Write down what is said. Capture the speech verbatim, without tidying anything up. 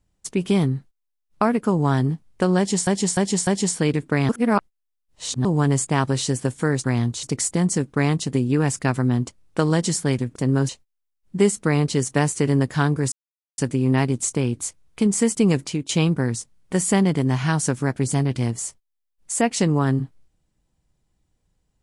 Let's begin. Article one. The legis- legis- legis- legislative branch. Article one establishes the first branch, extensive branch of the U S government, the legislative and most. This branch is vested in the Congress of the United States, consisting of two chambers, the Senate and the House of Representatives. Section one.